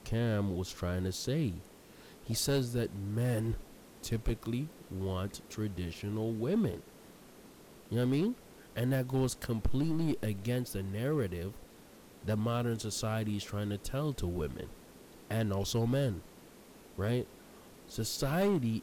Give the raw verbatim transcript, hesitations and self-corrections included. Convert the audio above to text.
Cam was trying to say. He says that men typically want traditional women. You know what I mean? And that goes completely against the narrative that modern society is trying to tell to women and also men, right? Society